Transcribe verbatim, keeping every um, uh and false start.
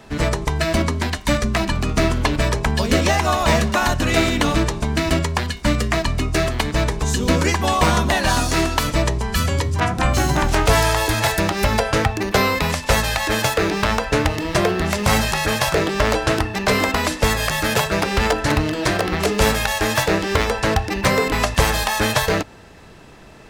Oye, llegó el padrino, su ritmo amelao.